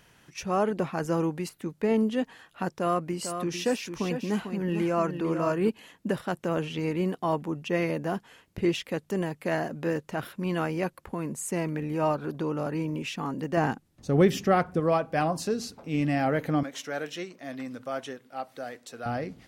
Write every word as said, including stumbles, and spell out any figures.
چهار دو هزار و بیست و پنج حتی بیست و شش پوینت نه میلیارد دلاری ده خطا جیرین آبودجه ده پیش کتنه که به تخمین یک پوینت سه میلیارد دلاری نشان ده. So we've struck the right balances in our economic strategy and in the budget update today.